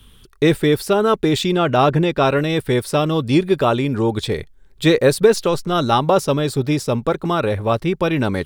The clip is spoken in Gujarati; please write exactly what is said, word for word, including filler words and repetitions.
એ ફેફસાંના પેશીના ડાઘને કારણે ફેફસાંનો દીર્ઘકાલીન રોગ છે, જે એસ્બેસ્ટોસના લાંબા સમય સુધી સંપર્કમાં રહેવાથી પરિણમે છે.